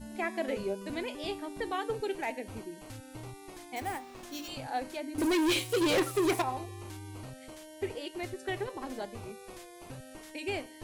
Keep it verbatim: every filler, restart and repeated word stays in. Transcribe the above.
क्या कर रही हो? तो मैंने एक हफ्ते बाद उनको रिप्लाई करती थी, है ना, कि क्या दिन में ये ये फिर एक मैसेज करके मैं भाग जाती थी, ठीक है।